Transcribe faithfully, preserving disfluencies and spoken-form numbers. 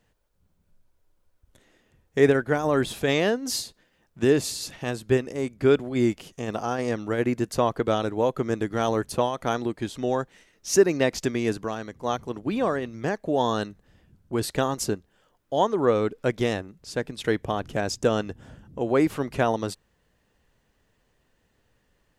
Hey there, Growlers fans. This has been a good week, and I am ready to talk about it. Welcome into Growler Talk. I'm Lucas Moore. Sitting next to me is Brian McLaughlin. We are in Mequon, Wisconsin, on the road again. Second straight podcast done away from Kalamazoo.